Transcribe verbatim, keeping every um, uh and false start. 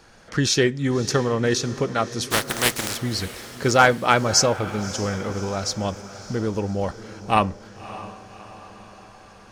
Appreciate you and Terminal Nation putting out this record, making this music, because I, I myself have been enjoying it over the last month, maybe a little more. Um,